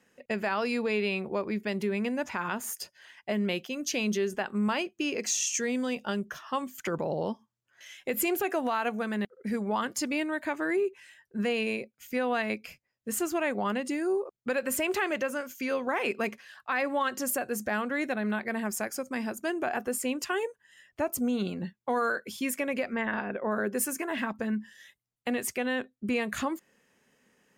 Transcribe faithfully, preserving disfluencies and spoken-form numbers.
evaluating what we've been doing in the past and making changes that might be extremely uncomfortable. It seems like a lot of women who want to be in recovery, they feel like this is what I want to do. But at the same time, it doesn't feel right. Like, I want to set this boundary that I'm not going to have sex with my husband. But at the same time, that's mean, or he's going to get mad, or this is going to happen and it's going to be uncomfortable.